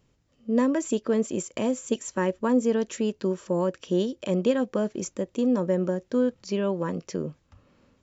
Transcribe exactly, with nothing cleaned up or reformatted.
Number Sequence is S six five one zero three two four K and date of birth is thirteen November two zero one two